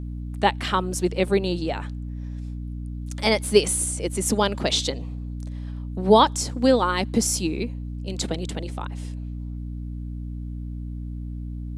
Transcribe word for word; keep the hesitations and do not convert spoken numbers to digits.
that comes with every new year. And it's this, it's this one question. What will I pursue in twenty twenty-five?